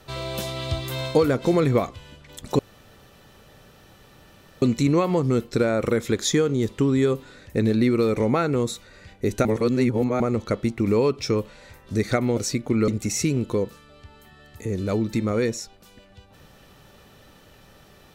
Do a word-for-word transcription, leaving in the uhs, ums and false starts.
Hola, ¿cómo les va? Continuamos nuestra reflexión y estudio en el libro de Romanos. Estamos en Romanos capítulo ocho, dejamos versículo veinticinco en la última vez.